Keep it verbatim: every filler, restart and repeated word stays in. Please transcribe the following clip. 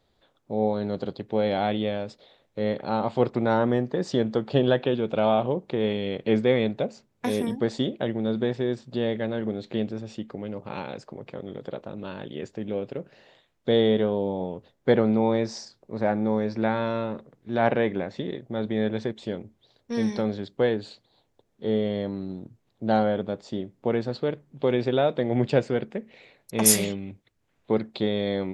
o en otro tipo de áreas. Eh, a- afortunadamente, siento que en la que yo trabajo, que es de ventas, eh, y Ajá. pues sí, algunas veces llegan algunos clientes así como enojadas, como que a uno lo tratan mal y esto y lo otro, pero, pero no es, o sea, no es la, la regla, sí, más bien es la excepción. Mm, Entonces, pues, em, la verdad, sí, por esa suerte, por ese lado tengo mucha suerte, sí. em, porque